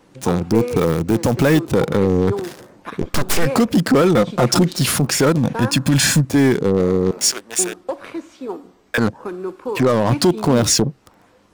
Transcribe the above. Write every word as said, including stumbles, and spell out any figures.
d'autres euh, des templates euh, un copie-colle, un truc qui fonctionne et tu peux le shooter euh, sur une S N L. Tu vas avoir un taux de conversion